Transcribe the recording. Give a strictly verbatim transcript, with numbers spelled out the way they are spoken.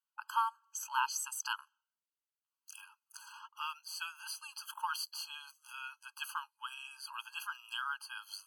com slash system. Yeah. Um, so this leads, of course, to the, the different ways or the different narratives